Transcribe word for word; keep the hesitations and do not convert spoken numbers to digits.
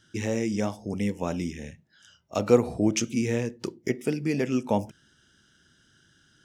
है या होने वाली है। अगर हो चुकी है तो it will be little complicated